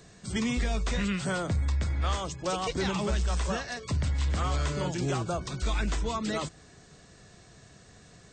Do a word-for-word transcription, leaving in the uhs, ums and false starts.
Fini. Ok, ok. Non, je pourrais rappeler même vingt-quatre heures. Hein, d'une garde-up. Encore une fois, mec.